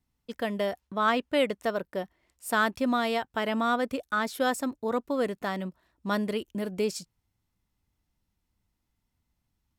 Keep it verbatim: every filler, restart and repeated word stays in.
കണ്ട് വായ്പഎടുത്തവർക്ക് സാധ്യമായ പരമാവധി ആശ്വാസം ഉറപ്പുവരുത്താനും മന്ത്രി നിർദ്ദേശിച്ചു.